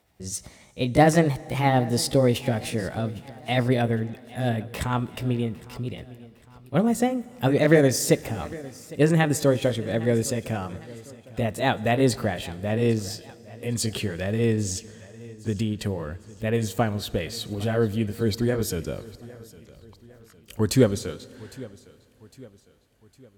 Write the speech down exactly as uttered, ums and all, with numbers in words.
It doesn't have the story structure of every other uh, com comedian. Comedian. What am I saying? Every other sitcom. It doesn't have the story structure of every other sitcom that's out. That is Crashing. That is Insecure. That is The Detour. That is Final Space, which I reviewed the first three episodes of. Or two episodes.